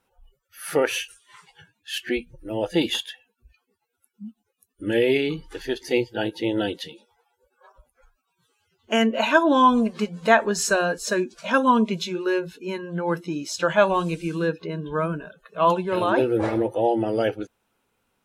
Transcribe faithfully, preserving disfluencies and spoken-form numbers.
First Street Northeast, May the fifteenth, nineteen nineteen. And how long did that was? Uh, so, how long did you live in Northeast, or how long have you lived in Roanoke? All your I life? I've lived in Roanoke all my life. With